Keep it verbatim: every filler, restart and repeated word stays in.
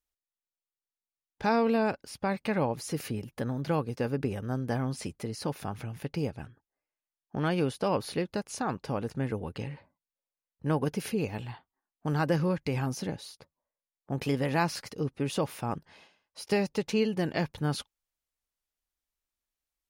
Paula sparkar av sig filten hon dragit över benen där hon sitter i soffan framför tvn. Hon har just avslutat samtalet med Roger. Något är fel. Hon hade hört det i hans röst. Hon kliver raskt upp ur soffan, stöter till den öppna sk-